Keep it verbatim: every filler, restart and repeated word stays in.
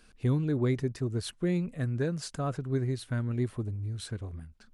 He only waited till the spring and then started with his family for the new settlement.